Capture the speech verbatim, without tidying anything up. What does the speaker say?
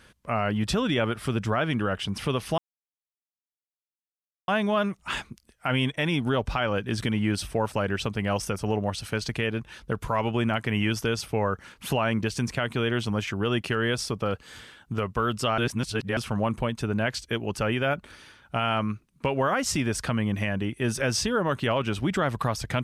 uh, utility of it for the driving directions. For the flying one, I mean, any real pilot is going to use ForeFlight or something else that's a little more sophisticated. They're probably not going to use this for flying distance calculators unless you're really curious. So the the bird's eye distance from one point to the next, it will tell you that. Um, but where I see this coming in handy is as C R M archaeologists, we drive across the country.